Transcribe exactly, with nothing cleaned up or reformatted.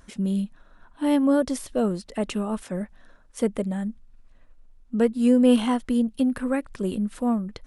"With me, I am well disposed at your offer," said the nun. "But you may have been incorrectly informed.